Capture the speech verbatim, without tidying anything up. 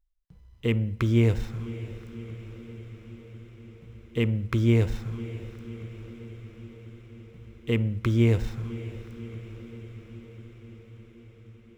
Empiezo. Empiezo. Empiezo.